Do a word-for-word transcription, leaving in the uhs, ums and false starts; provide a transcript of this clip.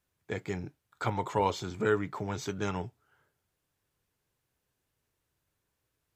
that can come across as very coincidental.